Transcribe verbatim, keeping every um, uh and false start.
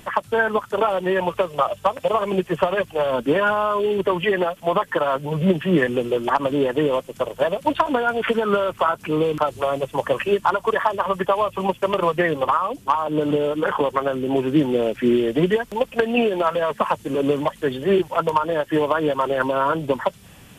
حتى الوقت الراهن هي ملتزمه اصلا بالرغم من اتصالاتنا بها وتوجيهنا مذكره ندين فيه العمليه هذه والتصرف هذا، وان شاء الله يعني خلال الساعات القادمه نسمع الخير. على كل حال نحن بتواصل مستمر ودائم معهم مع الاخوه معنا الموجودين في ليبيا، مطمئنين على صحه المحتجزين وانه معناها في وضعيه معناها ما عندهم حتى